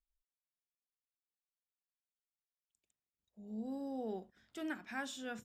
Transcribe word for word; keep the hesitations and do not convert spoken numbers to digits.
哦，就哪怕是